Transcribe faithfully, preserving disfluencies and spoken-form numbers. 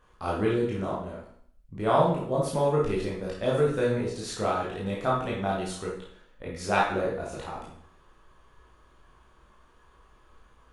I really do not know. Beyond once more repeating that everything is described in the accompanying manuscript exactly as it happened.